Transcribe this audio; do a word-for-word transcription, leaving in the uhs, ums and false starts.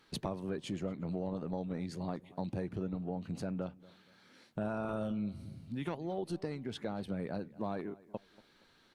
It's Pavlovich, who's ranked number one at the moment. He's like, on paper, the number one contender. Um, you got loads of dangerous guys, mate. I, like,